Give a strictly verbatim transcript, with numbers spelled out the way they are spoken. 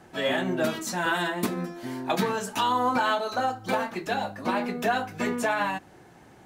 The end of time, I was all out of luck, like a duck, like a duck that died.